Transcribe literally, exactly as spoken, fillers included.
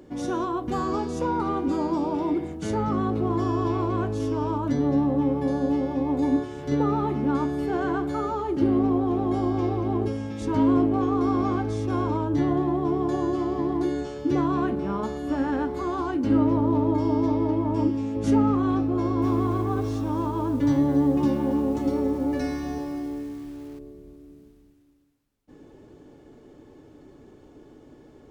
Shabbat shalom, Shabbat shalom, ma yafe hayom. Shabbat shalom, ma yafe hayom. Shabbat shalom.